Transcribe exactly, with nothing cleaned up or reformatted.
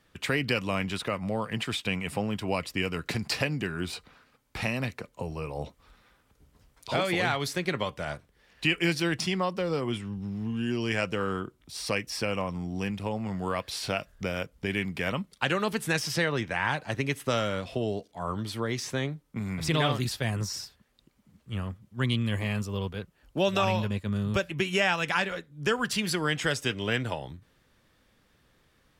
The trade deadline just got more interesting, if only to watch the other contenders panic a little. Hopefully. Oh, yeah, I was thinking about that. Do you, is there a team out there that was really had their sights set on Lindholm and were upset that they didn't get him? I don't know if it's necessarily that. I think it's the whole arms race thing. Mm-hmm. I've seen you a lot know, of these fans, you know, wringing their hands a little bit. Well, wanting no, to make a move. But but yeah, like I there were teams that were interested in Lindholm.